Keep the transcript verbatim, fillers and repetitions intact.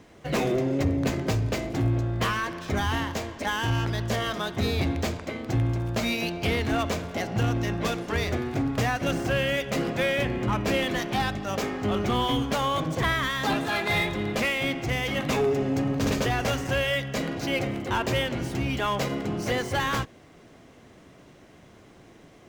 No, I try time and time again. We end up as nothing but friends. There's a certain girl I've been after a long, long time. What's her name? Can't tell you. No, there's a certain chick I've been sweet on since I